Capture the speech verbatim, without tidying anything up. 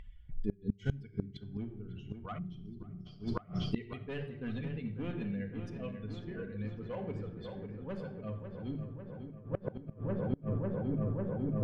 intrinsically to Luther's righteousness. If, if, there, if there's anything good in there, it's of the Spirit, and it was always of the Spirit. It wasn't of Luther.